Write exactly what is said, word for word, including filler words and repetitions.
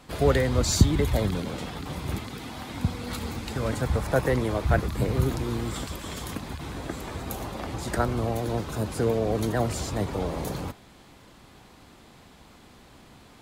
恒例の仕入れタイム。今日はちょっと二手に分かれて時間の活用を見直ししないと。